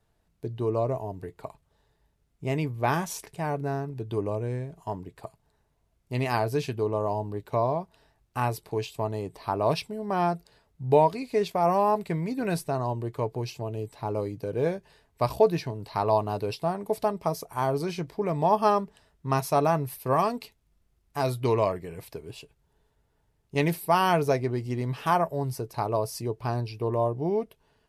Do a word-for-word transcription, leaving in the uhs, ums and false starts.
به دلار آمریکا، یعنی وصل کردن به دلار آمریکا. یعنی ارزش دلار آمریکا از پشتوانه طلاش می اومد، باقی کشورها هم که میدونستن آمریکا پشتوانه طلایی داره و خودشون طلا نداشتن، گفتن پس ارزش پول ما هم مثلا فرانک از دلار گرفته بشه. یعنی فرض اگه بگیریم هر اونس طلا سی و پنج دلار بود،